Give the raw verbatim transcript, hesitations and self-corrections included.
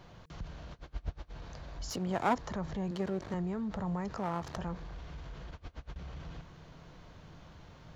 семья авторов реагирует на мемы про майкла автора